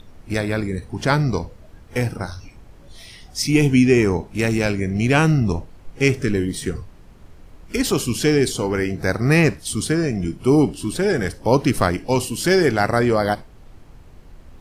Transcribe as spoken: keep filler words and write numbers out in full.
y hay alguien escuchando, es radio. Si es video y hay alguien mirando, es televisión. Eso sucede sobre internet, sucede en YouTube, sucede en Spotify o sucede en la radio